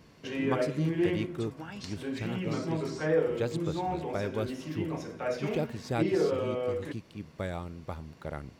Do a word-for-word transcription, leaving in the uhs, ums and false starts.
مقصدی طریقہٕ یُس جناب جذبس منٛز پیوست چھُ، یہِ چھُ اکھ زیادٕ صحیح تہٕ حقیقی بیان بہم کران۔